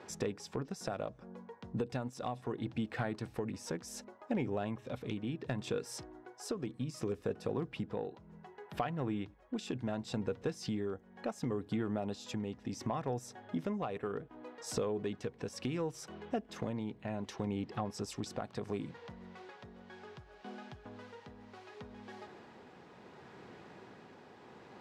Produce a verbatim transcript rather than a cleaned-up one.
Stakes for the setup. The tents offer a peak height of forty-six and a length of eighty-eight inches, so they easily fit taller people. Finally, we should mention that this year, Gossamer Gear managed to make these models even lighter, so they tipped the scales at twenty and twenty-eight ounces respectively.